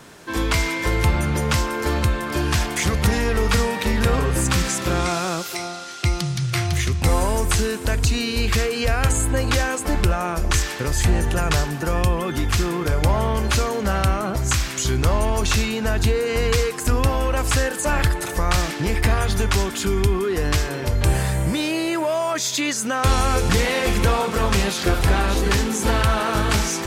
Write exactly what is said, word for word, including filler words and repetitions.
Wśród tylu dróg i ludzkich spraw, wśród nocy tak cichej, jasnej gwiazdy blask rozświetla nam drogi, które łączą nas. Przynosi nadzieję, która w sercach trwa. Niech każdy poczuje miłości znak. Niech dobro mieszka w każdym z nas.